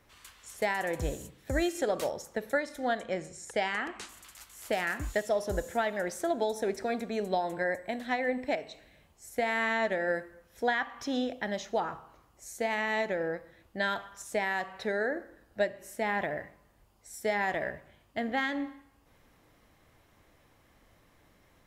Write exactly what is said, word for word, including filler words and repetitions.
Saturday. Three syllables. The first one is sa, sa. That's also the primary syllable, so it's going to be longer and higher in pitch. Satter, flap T and a schwa. Satter, not satter, but satter, satter. And then